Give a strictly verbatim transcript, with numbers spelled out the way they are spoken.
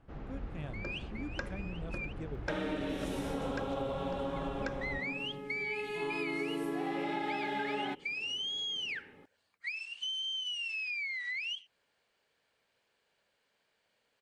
Good Anne, will you be kind enough to give a